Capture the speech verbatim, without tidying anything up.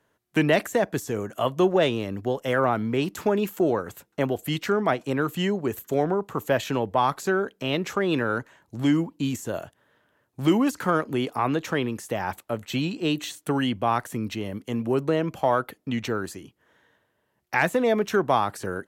The next episode of The Weigh-In will air on May twenty-fourth and will feature my interview with former professional boxer and trainer Lou Issa. Lou is currently on the training staff of G H three Boxing Gym in Woodland Park, New Jersey. As an amateur boxer,